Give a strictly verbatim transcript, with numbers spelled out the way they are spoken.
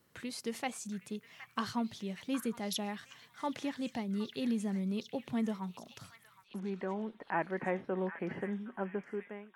plus de facilité à remplir les étagères, remplir les paniers et les amener au point de rencontre. We don't advertise the location of the food bank.